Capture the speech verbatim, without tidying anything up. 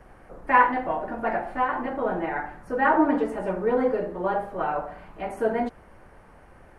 fat nipple. It becomes like a fat nipple in there. So that woman just has a really good blood flow. And so then